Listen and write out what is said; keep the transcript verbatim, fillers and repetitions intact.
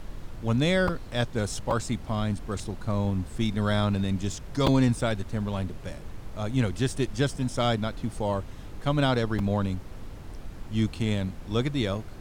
when they're at the Sparsey Pines, Bristol Cone, feeding around, and then just going inside the timberline to bed, uh, you know, just it, just inside, not too far, coming out every morning, you can look at the elk,